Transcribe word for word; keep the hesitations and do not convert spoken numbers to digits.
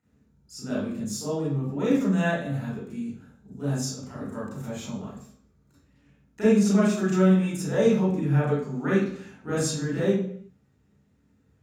so that we can slowly move away from that and have it be less a part of our professional life. Thank you so much for joining me today. Hope you have a great rest of your day.